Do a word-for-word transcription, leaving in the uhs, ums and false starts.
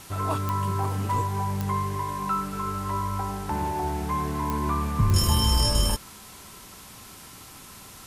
আহ, কি গন্ধ।